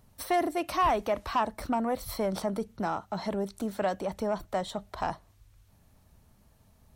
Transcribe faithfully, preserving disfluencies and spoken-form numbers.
Ffyrdd i cae ger parc Manwerthu yn Llandudno oherwydd difrod i adeilada siopa.